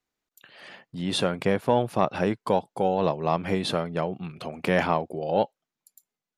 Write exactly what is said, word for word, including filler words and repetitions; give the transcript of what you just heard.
以上嘅方法喺各個瀏覽器上有唔同嘅效果